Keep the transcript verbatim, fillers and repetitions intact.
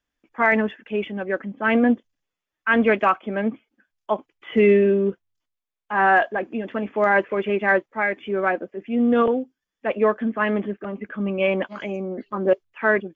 prior notification of your consignment and your documents up to uh, like, you know, twenty-four hours, forty-eight hours prior to your arrival. So if you know that your consignment is going to be coming in, in on the third of